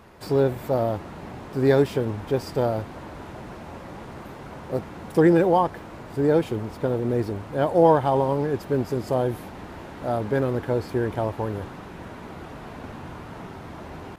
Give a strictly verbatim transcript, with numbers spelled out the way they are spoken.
Live uh, to the ocean, just uh, a three minute walk to the ocean. It's kind of amazing. Or how long it's been since I've uh, been on the coast here in California.